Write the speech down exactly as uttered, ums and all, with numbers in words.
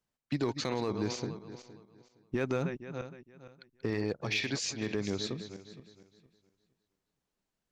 bir doksan olabilirsin. Ya da e, aşırı sinirleniyorsun.